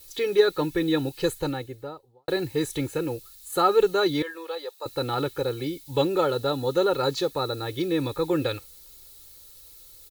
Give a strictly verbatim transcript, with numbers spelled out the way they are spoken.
East India ಕಂಪನಿಯ ಮುಖ್ಯಸ್ಥನಾಗಿದ್ದ Warren ಹೇಸ್ಟಿಂಗ್ಸನು ಸಾವಿರದ ಏಳುನೂರ ಎಪ್ಪತ್ತ ನಾಲ್ಕರಲ್ಲಿ ಬಂಗಾಳದ ಮೊದಲ ರಾಜ್ಯಪಾಲನಾಗಿ ನೇಮಕಗೊಂಡನು.